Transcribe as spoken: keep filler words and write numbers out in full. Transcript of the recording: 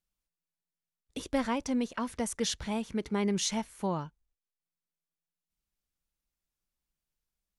Ich bereite mich auf das Gespräch mit meinem Chef vor.